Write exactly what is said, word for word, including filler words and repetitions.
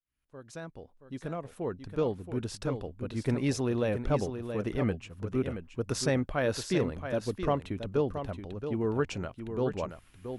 For example, you cannot afford to build a Buddhist temple, but you can easily lay a pebble before the image of the Buddha, with the same pious feeling that would prompt you to build the temple if you were rich enough to build one.